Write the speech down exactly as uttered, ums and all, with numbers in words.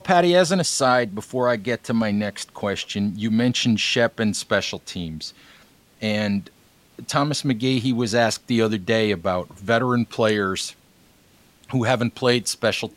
Patty, as an aside, before I get to my next question, you mentioned Shep and special teams. And Thomas McGahee was asked the other day about veteran players who haven't played special